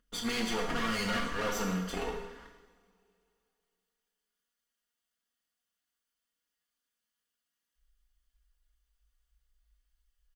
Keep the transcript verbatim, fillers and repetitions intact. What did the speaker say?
This means you're applying enough resonant to it.